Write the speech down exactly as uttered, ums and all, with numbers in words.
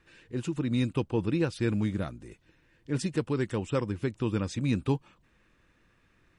el sufrimiento podría ser muy grande. El Zika puede causar defectos de nacimiento,